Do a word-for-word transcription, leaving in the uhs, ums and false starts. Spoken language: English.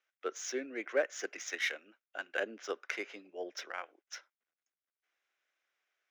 but soon regrets the decision and ends up kicking Walter out.